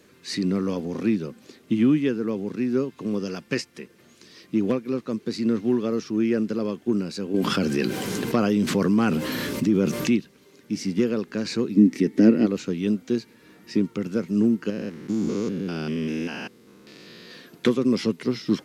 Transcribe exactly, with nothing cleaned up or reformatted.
sino lo aburrido, y huye de lo aburrido como de la peste, igual que los campesinos búlgaros huían de la vacuna, según Jardiel, para informar, divertir y, si llega el caso, inquietar a los oyentes sin perder nunca. Todos nosotros, sus